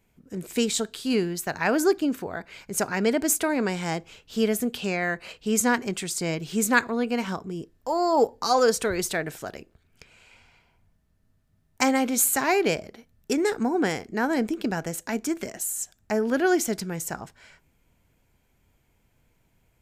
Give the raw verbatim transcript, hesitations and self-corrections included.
and facial cues that I was looking for. And so I made up a story in my head. He doesn't care. He's not interested. He's not really going to help me. Oh, all those stories started flooding. And I decided in that moment, now that I'm thinking about this, I did this. I literally said to myself,